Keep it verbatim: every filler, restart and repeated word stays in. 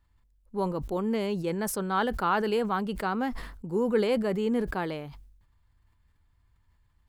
உங்க பொண்ணு என்ன சொன்னாலும் காதுலயே வாங்கிக்காம கூகுளே கதின்னு இருக்காளே.